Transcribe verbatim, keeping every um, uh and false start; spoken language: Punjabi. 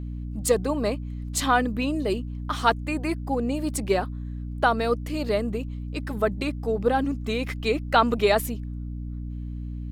ਜਦੋਂ ਮੈਂ ਛਾਣਬੀਣ ਲਈ ਅਹਾਤੇ ਦੇ ਕੋਨੇ ਵਿੱਚ ਗਿਆ ਤਾਂ ਮੈਂ ਉੱਥੇ ਰਹਿੰਦੇ ਇੱਕ ਵੱਡੇ ਕੋਬਰਾ ਨੂੰ ਦੇਖ ਕੇ ਕੰਬ ਗਿਆ ਸੀ।